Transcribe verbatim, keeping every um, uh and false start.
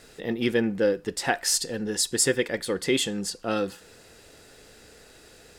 and even the, the text and the specific exhortations of